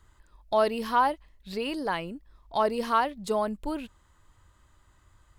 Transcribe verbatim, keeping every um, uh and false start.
Aunrihar rail line Aunrihar Jaunpur